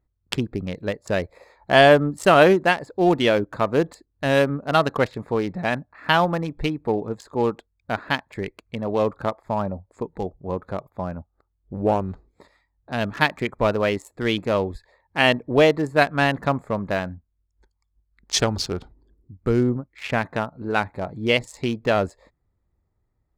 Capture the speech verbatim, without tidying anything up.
keeping it, let's say. Um, so that's audio covered. Um, another question for you, Dan. How many people have scored a hat-trick in a World Cup final, football World Cup final? One. Um, hat-trick, by the way, is three goals. And where does that man come from, Dan? Chelmsford. Boom, shaka, laka. Yes, he does.